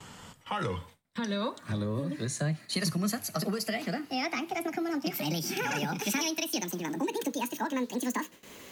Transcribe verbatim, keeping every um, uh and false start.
Hallo. Hallo. Hallo, grüß euch. Schön, dass ihr gekommen seid. Aus Oberösterreich, oder? Ja, danke, dass wir kommen haben. Ja, freilich. Ja, ja. Wir sind ja interessiert am Singewandern. Unbedingt. Und die erste Frage, man denkt sich was auf.